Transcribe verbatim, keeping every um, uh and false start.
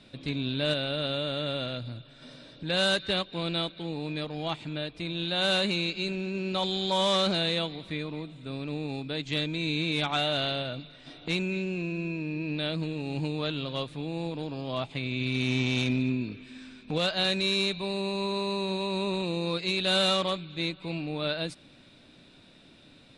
الله لا تقنطوا من رحمة الله إن الله يغفر الذنوب جميعا إنه هو الغفور الرحيم وأنيبوا إلى ربكم وأستغفروا